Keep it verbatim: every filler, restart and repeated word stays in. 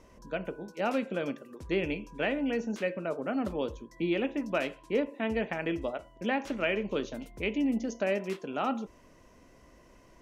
గంటకు యాభై కిలోమీటర్లు. దీనిని డ్రైవింగ్ లైసెన్స్ లేకుండా కూడా నడపవచ్చు. ఈ electric bike ఏఫ్ hanger handle bar, relaxed riding position, eighteen inches tyre with large